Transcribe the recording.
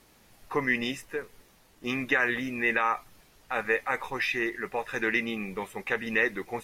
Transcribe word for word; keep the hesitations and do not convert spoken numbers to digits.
Communiste, Inga Linela avait accroché le portrait de Lénine dans son cabinet de consultation.